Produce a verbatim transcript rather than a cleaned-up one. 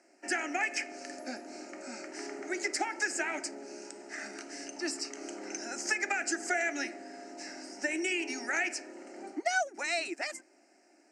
Down, Mike! We can talk this out. Just think about your family. They need you, right? No way! That's